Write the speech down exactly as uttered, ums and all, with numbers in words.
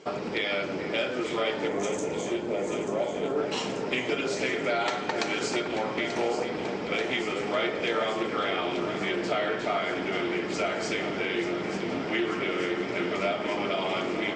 And Ed was right there with the wrestler. He could have stayed back and just hit more people, but he was right there on the ground the entire time doing the exact same thing we were doing. And from that moment on, we